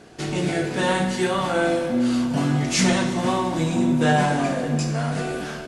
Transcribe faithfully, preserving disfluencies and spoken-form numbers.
In your backyard, on your trampoline that night.